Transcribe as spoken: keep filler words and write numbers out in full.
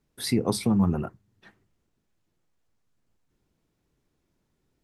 سي اصلا ولا لا؟